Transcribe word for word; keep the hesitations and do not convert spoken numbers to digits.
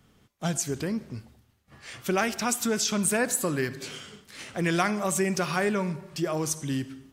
als wir denken. Vielleicht hast du es schon selbst erlebt. Eine lang ersehnte Heilung, die ausblieb.